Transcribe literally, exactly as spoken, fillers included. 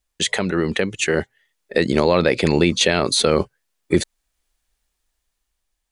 just come to room temperature, you know, a lot of that can leach out. So